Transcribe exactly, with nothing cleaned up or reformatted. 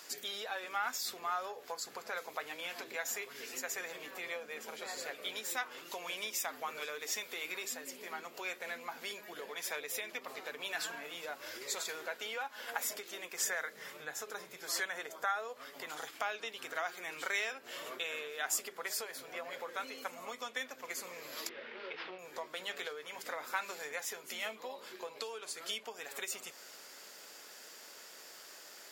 Y además, sumado, por supuesto, al acompañamiento que hace, se hace desde el Ministerio de Desarrollo Social. INISA, como INISA, cuando el adolescente egresa del sistema no puede tener más vínculo con ese adolescente porque termina su medida socioeducativa, así que tienen que ser las otras instituciones del Estado que nos respalden y que trabajen en red, eh, así que por eso es un día muy importante y estamos muy contentos porque es un, es un convenio que lo venimos trabajando desde hace un tiempo con todos los equipos de las tres instituciones.